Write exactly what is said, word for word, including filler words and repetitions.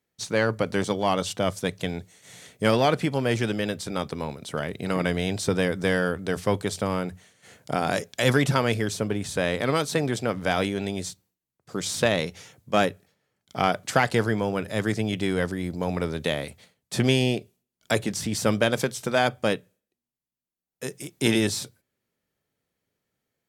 there, but there's a lot of stuff that can, you know, a lot of people measure the minutes and not the moments, right? You know what I mean? So they're they're they're focused on uh, every time I hear somebody say, and I'm not saying there's not value in these per se, but uh, track every moment, everything you do, every moment of the day. To me, I could see some benefits to that, but it, it is